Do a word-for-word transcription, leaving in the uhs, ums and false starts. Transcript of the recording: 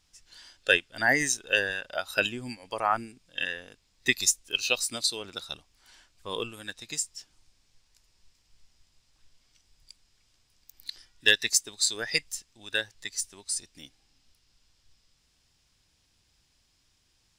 طيب انا عايز اخليهم عبارة عن تكست، الشخص نفسه هو اللي دخله، فاقول له هنا تكست، ده تكست بوكس واحد وده تكست بوكس اتنين.